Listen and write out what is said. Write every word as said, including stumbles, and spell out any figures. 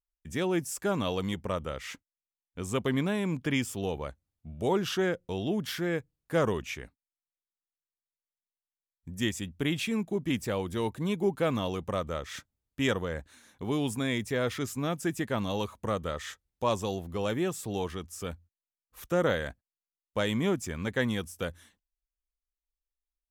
Делать с каналами продаж. Запоминаем три слова: больше, лучше, короче. десять причин купить аудиокнигу «Каналы продаж». Первое. Вы узнаете о шестнадцати каналах продаж. Пазл в голове сложится. Вторая. Поймете, наконец-то,